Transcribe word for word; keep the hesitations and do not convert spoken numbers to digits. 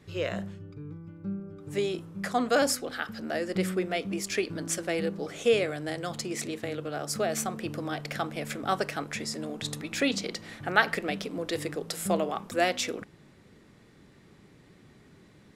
here. The converse will happen, though, that if we make these treatments available here and they're not easily available elsewhere, some people might come here from other countries in order to be treated, and that could make it more difficult to follow up their children.